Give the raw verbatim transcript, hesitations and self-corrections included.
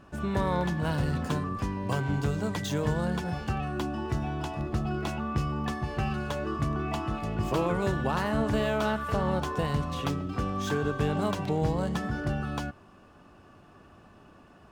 Mom like a bundle of joy. For a while there I thought that you should have been a boy.